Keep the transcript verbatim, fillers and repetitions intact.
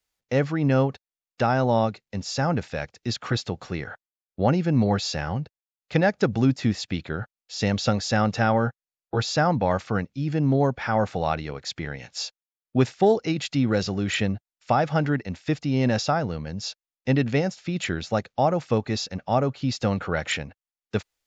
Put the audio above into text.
Every note, dialogue, and sound effect is crystal clear. Want even more sound? Connect a Bluetooth speaker, Samsung Sound Tower, or soundbar for an even more powerful audio experience. With full H D resolution, five hundred fifty nits lumens, and advanced features like autofocus and auto keystone correction, the